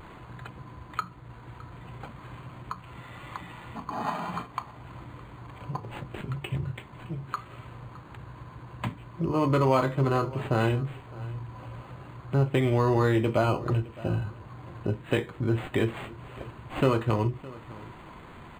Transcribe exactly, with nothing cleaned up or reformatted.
A little bit of water coming out the sides. Nothing we're worried about with uh, the thick, viscous silicone.